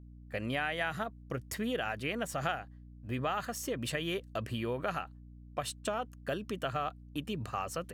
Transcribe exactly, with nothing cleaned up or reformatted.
कन्यायाः पृथ्वीराजेन सह विवाहस्य विषये अभियोगः पश्चात् कल्पितः इति भासते।